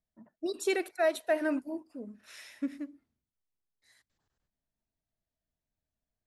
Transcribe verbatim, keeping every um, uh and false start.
Mentira que tu é de Pernambuco.